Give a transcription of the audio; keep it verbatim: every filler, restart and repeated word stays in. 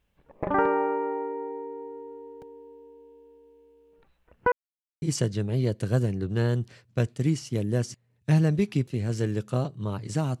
رئيسة جمعية غدا لبنان باتريسيا لاس، أهلا بك في هذا اللقاء مع إذاعة